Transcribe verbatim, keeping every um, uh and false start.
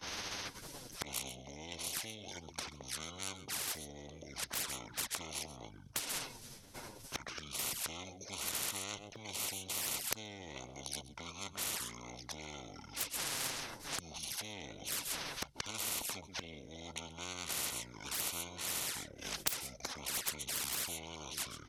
was a lawful and convenient form of church government, but he felt the sharpness and scorn of the bigotry of those who thought Episcopal ordination essential to Christian society.